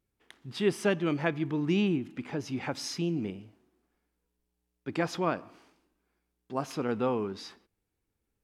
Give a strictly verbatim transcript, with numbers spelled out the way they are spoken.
And Jesus said to him, have you believed because you have seen me? But guess what? Blessed are those